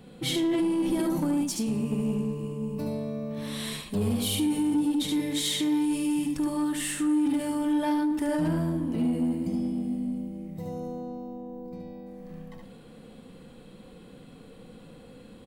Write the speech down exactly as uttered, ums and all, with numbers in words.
是一片灰烬，也许你只是一朵属于流浪的云。